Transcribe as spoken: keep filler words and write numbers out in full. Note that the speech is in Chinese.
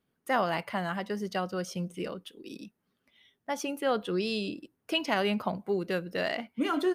在我来看啊，它就是叫做新自由主义。那新自由主义听起来有点恐怖，对不对？没有，就是